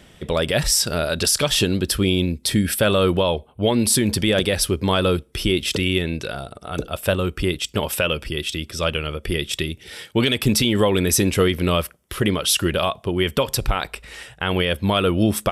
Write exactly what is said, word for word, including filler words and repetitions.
I guess, uh, a discussion between two fellow, well, one soon to be, I guess, with Milo PhD and uh, a fellow PhD, not a fellow PhD, because I don't have a PhD. We're going to continue rolling this intro, even though I've pretty much screwed it up. But we have Doctor Pack and we have Milo Wolf